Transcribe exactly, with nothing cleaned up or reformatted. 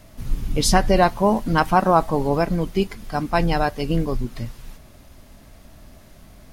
Esaterako, Nafarroako Gobernutik kanpaina bat egingo dute.